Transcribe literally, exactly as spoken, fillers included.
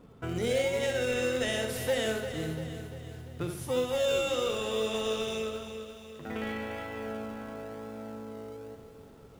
Never have felt it before.